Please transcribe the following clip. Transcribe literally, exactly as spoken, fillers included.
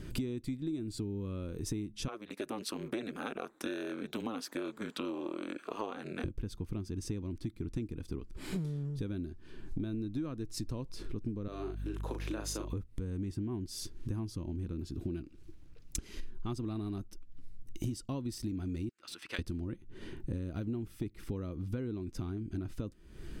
Och tydligen så säger Xavi likadant som Benim här att domarna ska gå ut och ha en presskonferens eller se vad de tycker och tänker efteråt. Mm. Så jag vet inte. Men du hade ett citat, låt mig bara kort läsa upp Mason Mounts, det han sa om hela den här situationen. Han sa bland annat: he's obviously my mate, alltså Fikayo Tomori. Uh, I've known Fik for a very long time and I felt